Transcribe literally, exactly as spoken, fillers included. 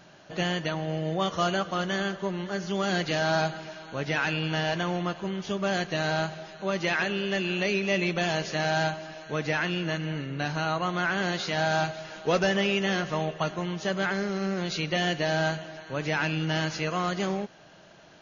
كادا وخلقناكم أزواجا وجعلنا نومكم سباتا وجعلنا الليل لباسا وجعلنا النهار معاشا وبنينا فوقكم سبعا شدادا وجعلنا سراجا